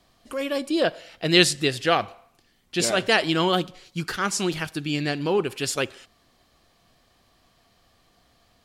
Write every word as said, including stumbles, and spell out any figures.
Great idea. And there's there's a job. Just yeah. like that, you know, like you constantly have to be in that mode of just like,